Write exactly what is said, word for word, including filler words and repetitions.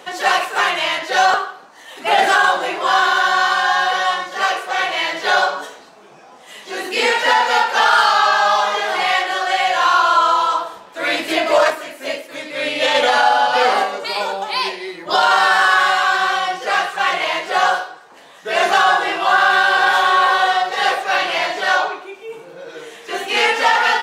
Chuck's Financial, there's only one Chuck's Financial. Just give Chuck a call, he'll handle it all. three two four six six three three eight zero. There's only one Chuck's Financial. There's only one Chuck's Financial. Just give Chuck a